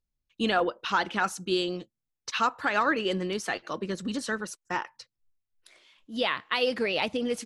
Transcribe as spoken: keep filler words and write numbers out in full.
you know, podcasts being top priority in the news cycle because we deserve respect. Yeah, I agree. I think it's